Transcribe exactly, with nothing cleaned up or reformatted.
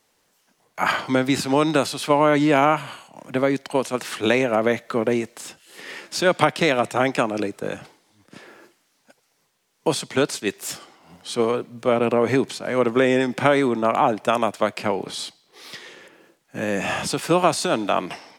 Om en viss måndag så svarar jag ja. Det var ju trots allt flera veckor dit. Så jag parkerar tankarna lite. Och så plötsligt så började det dra ihop sig. Och det blev en period när allt annat var kaos. Så förra söndagen